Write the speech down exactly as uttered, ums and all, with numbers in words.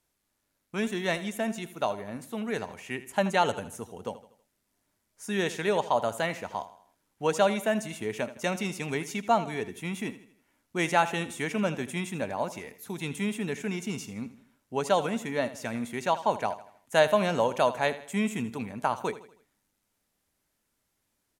文学院一三级辅导员宋瑞老师参加了本次活动。四月十六号到三十号，我校一三级学生将进行为期半个月的军训。为加深学生们对军训的了解，促进军训的顺利进行，我校文学院响应学校号召，在方圆楼召开军训动员大会。